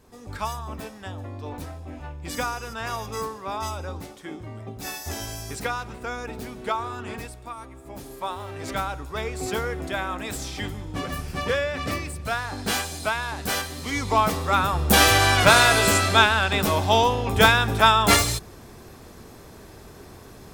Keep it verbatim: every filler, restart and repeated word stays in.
Continental. He's got an Eldorado too. He's got a thirty-two gun in his pocket for fun. He's got a razor down his shoe. Yeah, he's bad, bad, Leroy Brown, baddest man in the whole damn town.